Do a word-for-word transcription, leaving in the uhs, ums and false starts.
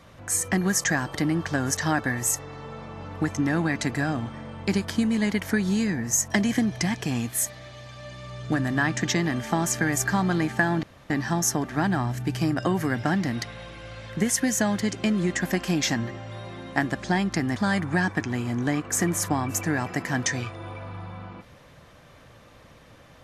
and was trapped in enclosed harbors. With nowhere to go, it accumulated for years and even decades. When the nitrogen and phosphorus commonly found in household runoff became overabundant, this resulted in eutrophication, and the plankton that applied rapidly in lakes and swamps throughout the country.